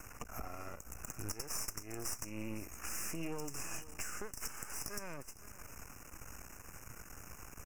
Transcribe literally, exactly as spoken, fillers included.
Uh, this is the field trip set.